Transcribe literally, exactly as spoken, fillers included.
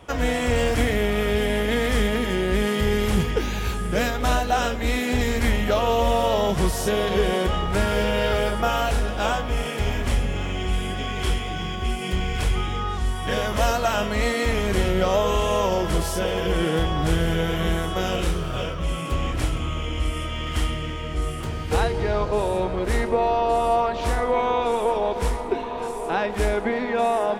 نعم الأمير يا حسين نعم الأمير نعم الأمير يا حسين نعم الأمير اگه عمری باشه و اگه بیام